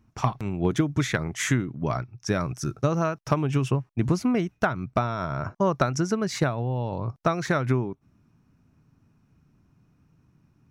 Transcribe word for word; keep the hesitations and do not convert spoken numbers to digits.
怕，嗯，我就不想去玩这样子。然后他他们就说你不是没胆吧？哦，胆子这么小哦。当下就